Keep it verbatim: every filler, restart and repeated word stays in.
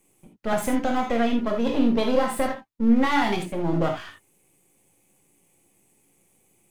Tu acento no te va a impedir, impedir hacer nada en este mundo.